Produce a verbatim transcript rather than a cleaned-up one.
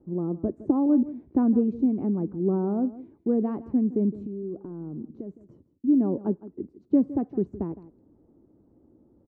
love, but solid foundation and like love, where that turns into um, just, you know, a, just such respect.